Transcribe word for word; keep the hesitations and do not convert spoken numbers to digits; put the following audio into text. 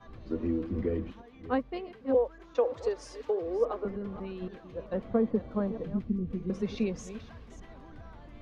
that he was engaged. I think what shocked us all, other than the atrocious crimes that he committed, was the sheer